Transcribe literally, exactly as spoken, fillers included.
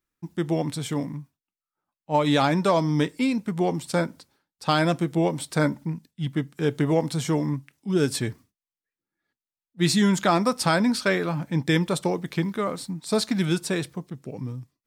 beboerrepræsentationen. Og i ejendommen med én beboerrepræsentant tegner beboerrepræsentanten i be- beboerrepræsentationen udadtil. Hvis I ønsker andre tegningsregler end dem, der står i bekendtgørelsen, så skal de vedtages på beboermødet.